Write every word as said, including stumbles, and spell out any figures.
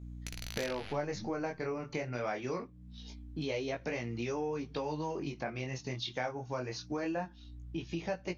pero fue a la escuela creo que en Nueva York y ahí aprendió y todo, y también este, en Chicago fue a la escuela, y fíjate